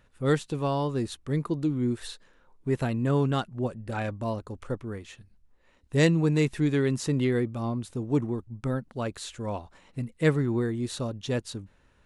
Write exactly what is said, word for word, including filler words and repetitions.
First of all they sprinkled the roofs with I know not what diabolical preparation. Then when they threw their incendiary bombs, the woodwork burnt like straw, and everywhere you saw jets of